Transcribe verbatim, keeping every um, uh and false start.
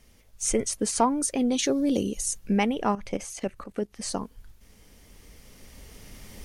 Since the song's initial release, many artists have covered the song.